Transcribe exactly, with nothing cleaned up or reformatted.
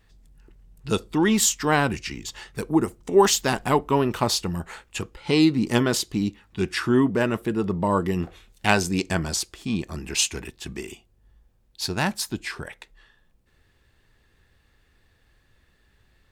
The three strategies that would have forced that outgoing customer to pay the M S P the true benefit of the bargain as the M S P understood it to be. So that's the trick.